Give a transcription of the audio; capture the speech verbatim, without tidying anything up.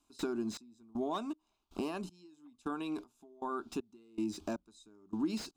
episode in Season one, and he is returning for today's episode. Reese